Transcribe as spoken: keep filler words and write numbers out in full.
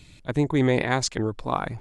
I think we may ask in reply.